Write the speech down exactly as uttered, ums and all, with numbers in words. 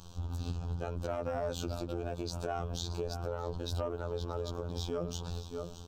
D'entrada, substituint aquells trams que estaran orquestraven a les males condicions.